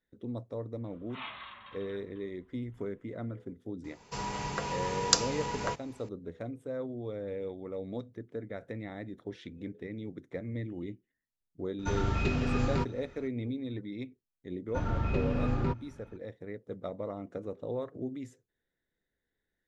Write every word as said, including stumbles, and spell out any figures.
طول ما التاور ده موجود آه، في في امل في الفوز يعني. آه، وهي بتبقى خمسة ضد خمسة و- ولو مت بترجع تاني عادي، تخش الجيم تاني وبتكمل وايه وال- وبتتحسب بقى في الاخر ان مين اللي بي ايه اللي بيوقع التورات. وبيسا في الاخر هي بتبقى عبارة عن كذا تور وبيسا.